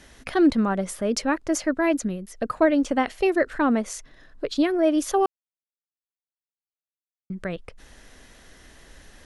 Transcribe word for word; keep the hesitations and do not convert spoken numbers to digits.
come to modestly to act as her bridesmaids, according to that favorite promise which young ladies so often break.